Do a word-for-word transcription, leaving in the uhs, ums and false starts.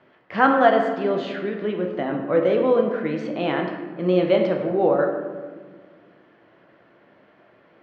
Come, let us deal shrewdly with them, or they will increase, and, in the event of war,